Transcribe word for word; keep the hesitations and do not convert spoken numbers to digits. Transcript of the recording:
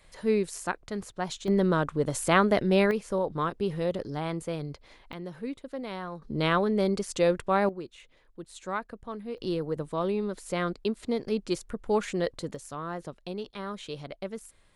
hooves sucked and splashed in the mud with a sound that Mary thought might be heard at Land's End, and the hoot of an owl, now and then disturbed by a witch, would strike upon her ear with a volume of sound infinitely disproportionate to the size of any owl she had ever seen.